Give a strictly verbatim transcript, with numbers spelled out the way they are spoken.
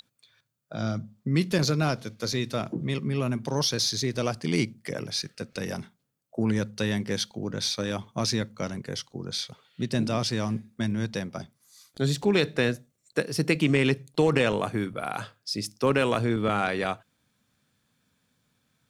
Miten sä näet, että siitä, millainen prosessi siitä lähti liikkeelle sitten teidän kuljettajien keskuudessa ja asiakkaiden keskuudessa? Miten tämä asia on mennyt eteenpäin? No siis kuljettajien, se teki meille todella hyvää, siis todella hyvää ja